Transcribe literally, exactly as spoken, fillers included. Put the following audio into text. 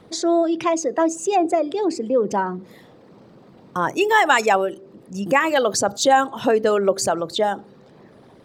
書一開始到現在六十六章，啊，應該係話由而家嘅六十章去到六十六章。